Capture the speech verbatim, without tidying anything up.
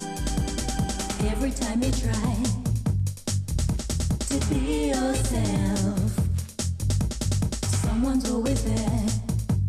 Every time you try to be yourself, someone's always there